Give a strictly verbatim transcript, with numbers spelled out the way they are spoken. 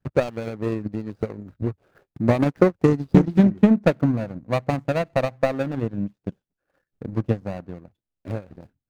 tutarlara verildiğini sormuştu. Bana çok tehlikeli. Tüm, tüm takımların vatansever taraftarlarına verilmiştir bu ceza diyorlar. Evet.